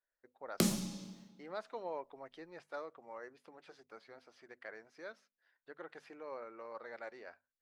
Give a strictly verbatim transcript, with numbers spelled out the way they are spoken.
de corazón. Y más como, como aquí en mi estado, como he visto muchas situaciones así de carencias, yo creo que sí lo, lo regalaría.